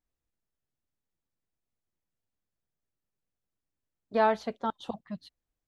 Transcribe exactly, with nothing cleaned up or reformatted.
Gerçekten çok kötü.